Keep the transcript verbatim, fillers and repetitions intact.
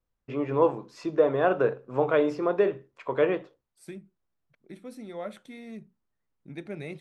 de novo, se der merda, vão cair em cima dele, de qualquer jeito. Sim. E, tipo assim, eu acho que, independente